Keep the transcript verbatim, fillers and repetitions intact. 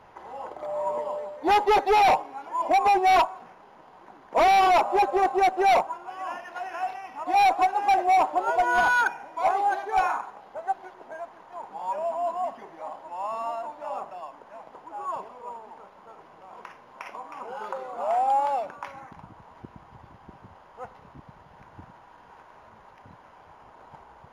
뛰어 뛰어 뛰어! 공격이야! 어! 뛰어 뛰어 뛰어 뛰어! 뛰어! 삼 점 와! 삼 점 와! 빨리 뛰어! 배력 필수 배력 필수! 와 무슨 기업이야? 와 잘한다.